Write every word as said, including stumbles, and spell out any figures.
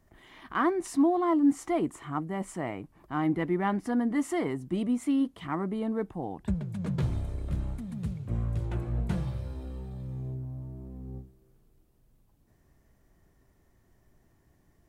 And small island states have their say. I'm Debbie Ransom, and this is B B C Caribbean Report.